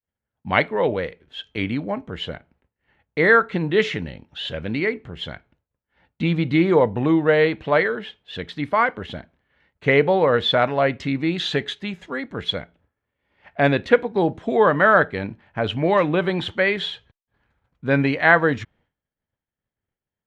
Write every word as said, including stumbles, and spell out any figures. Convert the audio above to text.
Microwaves, eighty-one percent. Air conditioning, seventy-eight percent. D V D or Blu-ray players, sixty-five percent. Cable or satellite T V, sixty-three percent. And the typical poor American has more living space than the average